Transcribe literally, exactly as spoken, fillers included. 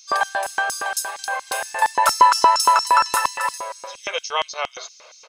So yeah, the drums have this